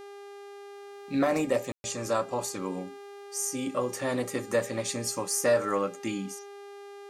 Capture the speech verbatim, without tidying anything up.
Many definitions are possible. See alternative definitions for several of these.